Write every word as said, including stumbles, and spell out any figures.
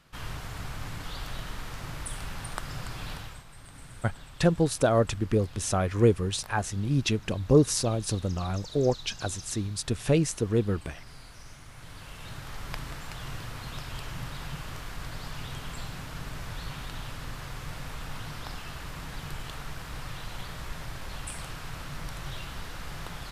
Temples that are to be built beside rivers, as in Egypt on both sides of the Nile, ought, as it seems, to face the river bank.